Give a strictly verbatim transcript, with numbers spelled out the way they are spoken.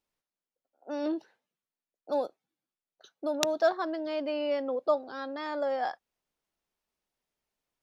อืม หนู หนูไม่รู้จะทำยังไงดี หนูตกงานแน่เลยอะ